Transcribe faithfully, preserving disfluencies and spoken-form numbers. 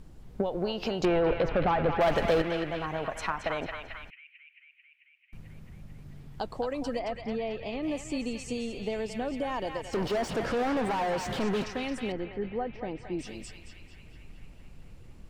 What we can do is provide the blood that they need no matter what's happening. According to the F D A and the C D C, there is no data that suggests the coronavirus can be transmitted through blood transfusions.